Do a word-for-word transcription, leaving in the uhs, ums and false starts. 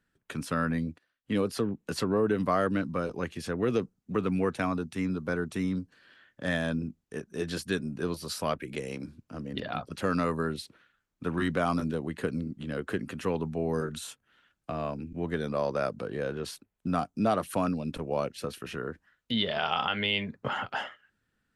concerning. You know, it's a it's a road environment, but like you said, we're the we're the more talented team, the better team, and it, it just didn't. It was a sloppy game. I mean, yeah. the turnovers, the rebounding that we couldn't, you know, couldn't control the boards. Um, we'll get into all that, but yeah, just not not a fun one to watch. That's for sure. Yeah, I mean,